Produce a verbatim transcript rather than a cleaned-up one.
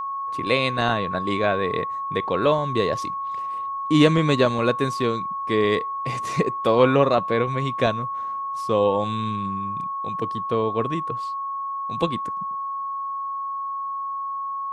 chilena, hay una liga de, de Colombia y así. Y a mí me llamó la atención que este, todos los raperos mexicanos son un poquito gorditos. Un poquito.